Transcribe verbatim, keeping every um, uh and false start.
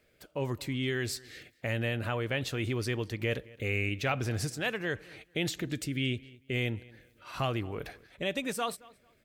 over two years, and then how eventually he was able to get a job as an assistant editor in scripted T V in Hollywood. And I think this also